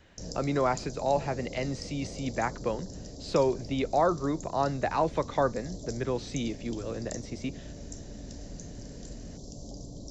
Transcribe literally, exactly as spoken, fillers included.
amino acids all have an N C C backbone. So the R group on the alpha carbon, the middle C, if you will, in the N C C,